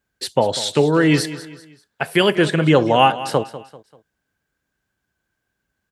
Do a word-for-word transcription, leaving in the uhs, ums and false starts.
baseball stories. I feel like there's going to be a lot to